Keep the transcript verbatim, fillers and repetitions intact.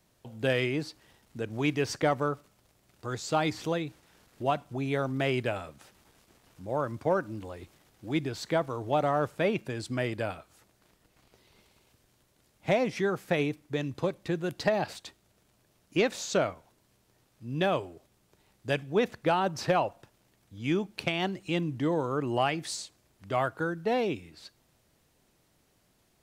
days that we discover precisely what we are made of. More importantly, we discover what our faith is made of. Has your faith been put to the test? If so, know that with God's help, you can endure life's darker days.